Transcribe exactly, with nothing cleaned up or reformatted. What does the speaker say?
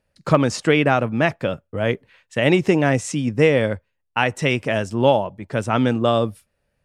coming straight out of Mecca, right? So anything I see there, I take as law because I'm in love